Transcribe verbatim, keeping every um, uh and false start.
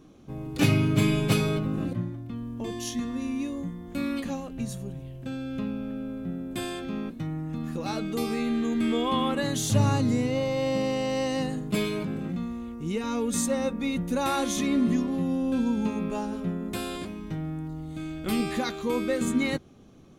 Oči liju kao izvori, hladovinu more šalje. Ja u sebi tražim ljubav, kako bez nje